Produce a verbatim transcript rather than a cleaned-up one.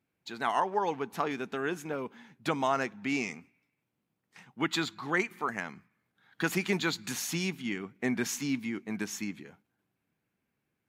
Now, our world would tell you that there is no demonic being, which is great for him because he can just deceive you and deceive you and deceive you.